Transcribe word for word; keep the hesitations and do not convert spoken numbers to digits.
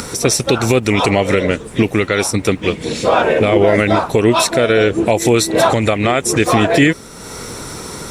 Stai să tot văd în ultima vreme lucrurile care se întâmplă. La oameni corupți care au fost condamnați definitiv.